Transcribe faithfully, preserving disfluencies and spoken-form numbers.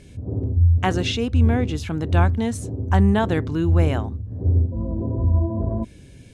As a shape emerges from the darkness, another blue whale.